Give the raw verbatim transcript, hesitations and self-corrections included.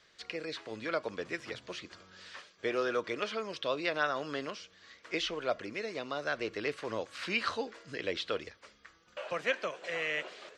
que respondió la competencia Expósito. Pero de lo que no sabemos todavía nada, aún menos, es sobre la primera llamada de teléfono fijo de la historia. Por cierto, eh,